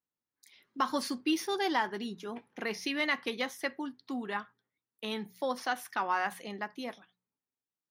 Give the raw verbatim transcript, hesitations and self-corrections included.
Bajo su piso de ladrillo reciben aquella sepultura en fosas cavadas en la tierra.